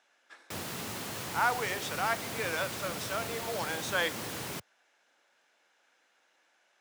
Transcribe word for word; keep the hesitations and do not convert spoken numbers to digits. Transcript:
I wish that I could get up some Sunday morning and say,